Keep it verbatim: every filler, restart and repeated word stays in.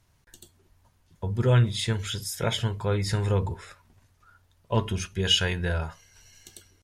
"Obronić się przed straszną koalicją wrogów... Otóż pierwsza idea."